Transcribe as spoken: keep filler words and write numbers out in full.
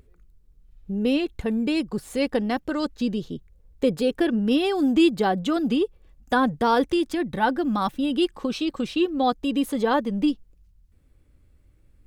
में ठंडे गुस्से कन्नै भरोची दी ही ते जेकर में उं'दी जज्ज होंदी तां दालती च ड्रग माफियें गी खुशी खुशी मौती दी स'जा दिंदी।